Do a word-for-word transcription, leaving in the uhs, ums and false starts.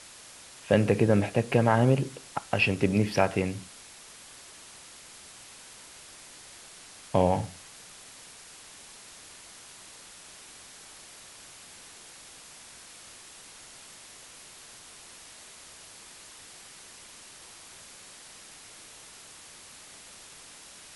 فانت كده محتاج كام عامل عشان تبنيه في ساعتين؟ اه.